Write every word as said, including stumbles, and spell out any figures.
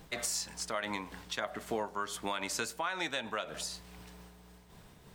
It's starting in chapter four, verse one. He says, "Finally then, brothers,